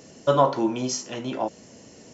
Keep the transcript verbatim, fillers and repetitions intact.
not to miss any of